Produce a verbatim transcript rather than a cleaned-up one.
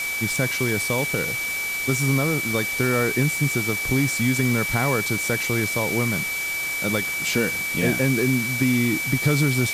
you sexually assault her. This is another, like, there are instances of police using their power to sexually assault women. Uh, like, sure, yeah. And, and, and the, because there's this